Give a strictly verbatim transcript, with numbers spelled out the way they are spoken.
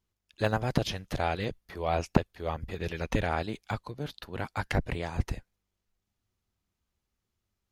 La navata centrale, più alta e più ampia delle laterali, ha copertura a capriate.